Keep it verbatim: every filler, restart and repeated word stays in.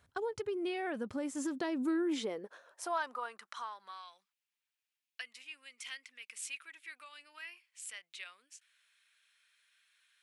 I want to be near the places of diversion, so I'm going to Pall Mall. And do you intend to make a secret of your going away? Said Jones.